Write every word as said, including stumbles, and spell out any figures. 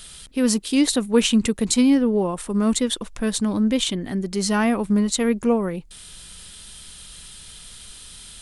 He was accused of wishing to continue the war for motives of personal ambition and the desire of military glory.